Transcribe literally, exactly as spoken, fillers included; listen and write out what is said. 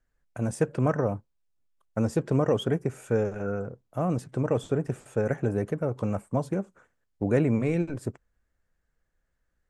انا سبت مره انا سبت مره اسرتي في اه انا سبت مره اسرتي في رحله زي كده، كنا في مصيف وجالي ميل، سبت